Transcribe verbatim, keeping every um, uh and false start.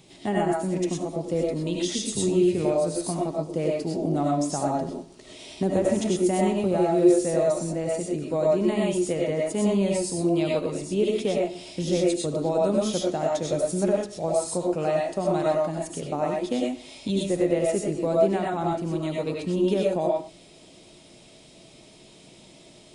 Na nastavničkom fakultetu u Nikšiću i Filozofskom fakultetu u Novom Sadu. Na pesničkoj sceni pojavio se osamdesetih godina i iz te decenije su njegove zbirke Žeć pod vodom, Šaptačeva smrt, Poskok, Leto, Marokanske bajke. Iz devedesetih godina pamtimo njegove knjige Ko